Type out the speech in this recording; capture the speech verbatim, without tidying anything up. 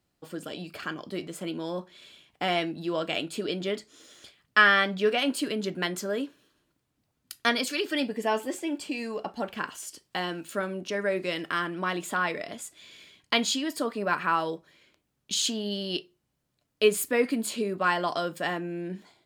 was like, you cannot do this anymore. Um, you are getting too injured. And you're getting too injured mentally. And it's really funny because I was listening to a podcast um, from Joe Rogan and Miley Cyrus. And she was talking about how she is spoken to by a lot of um,